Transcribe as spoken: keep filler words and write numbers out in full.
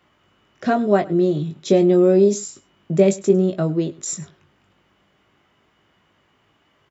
Come what may, January's destiny awaits.